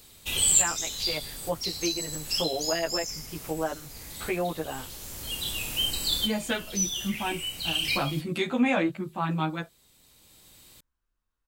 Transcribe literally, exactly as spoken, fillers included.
Out next year. What is veganism for? Where where can people um, pre-order that? Yeah, so you can find, um, well, you can Google me or you can find my web